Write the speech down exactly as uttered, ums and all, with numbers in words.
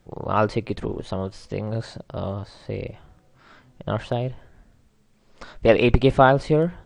I'll take you through some of the things. Uh, say, in our side, we have A P K files here.